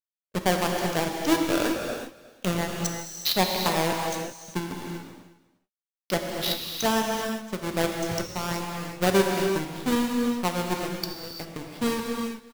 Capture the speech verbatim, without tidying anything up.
If I want to dive deeper and check out the definition done, so we like to define what is M V P, how are we going to do M V P,